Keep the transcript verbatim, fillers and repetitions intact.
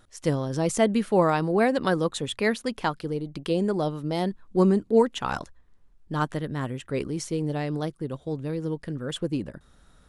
Still, as I said before, I am aware that my looks are scarcely calculated to gain the love of man, woman, or child. Not that it matters greatly, seeing that I am likely to hold very little converse with either.